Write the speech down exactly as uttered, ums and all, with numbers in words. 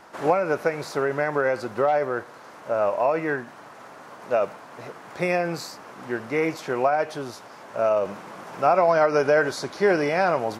One of the things to remember as a driver, uh, all your uh, pins, your gates, your latches, um, not only are they there to secure the animals,